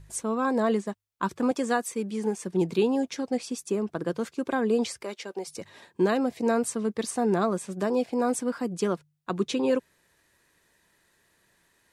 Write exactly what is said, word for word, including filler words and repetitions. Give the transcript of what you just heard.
финансового анализа, автоматизации бизнеса, внедрения учетных систем, подготовки управленческой отчетности, найма финансового персонала, создания финансовых отделов, обучения